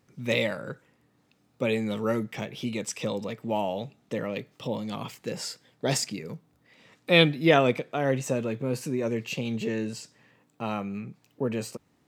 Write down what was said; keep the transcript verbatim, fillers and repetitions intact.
there, but in the road cut, he gets killed, like, while they're, like, pulling off this rescue. And, yeah, like I already said, like, most of the other changes um, were just